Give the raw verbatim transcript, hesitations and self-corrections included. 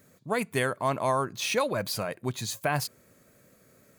right there on our show website, which is fast.